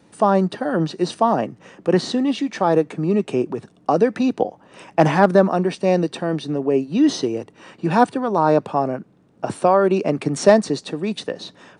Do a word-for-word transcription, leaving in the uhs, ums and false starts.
fine terms is fine. But as soon as you try to communicate with other people and have them understand the terms in the way you see it, you have to rely upon an authority and consensus to reach this.